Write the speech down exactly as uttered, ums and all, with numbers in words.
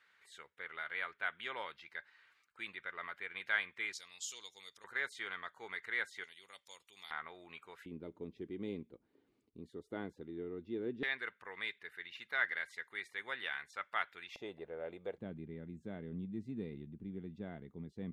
per la realtà biologica, quindi per la maternità intesa non solo come procreazione ma come creazione di un rapporto umano unico fin dal concepimento. In sostanza l'ideologia del gender promette felicità grazie a questa eguaglianza, a patto di scegliere la libertà di realizzare ogni desiderio, di privilegiare come sempre